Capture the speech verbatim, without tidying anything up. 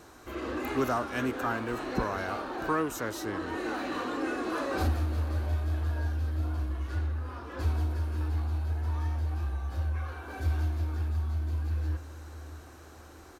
without any kind of prior processing.